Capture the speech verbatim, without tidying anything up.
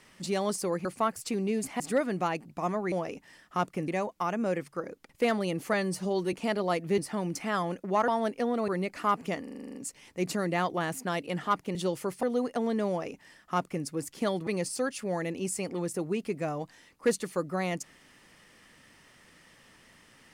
Giellisor here, Fox two News has driven by Bomaroy, Hopkins Automotive Group. Family and friends hold the candlelight vid hometown, Waterfall, Illinois, for Nick Hopkins. They turned out last night in Hopkinsville for Farlou, Illinois. Hopkins was killed during a search warrant in East Saint Louis a week ago. Christopher Grant